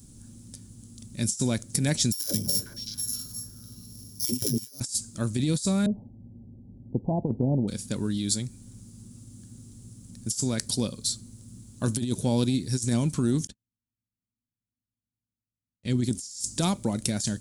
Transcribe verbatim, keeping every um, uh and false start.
and select connection settings. Adjust our video size, the proper bandwidth that we're using, and select close. Our video quality has now improved, and we can stop broadcasting our